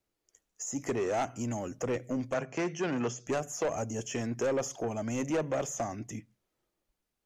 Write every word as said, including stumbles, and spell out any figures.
Si crea, inoltre, un parcheggio nello spiazzo adiacente alla scuola media Barsanti.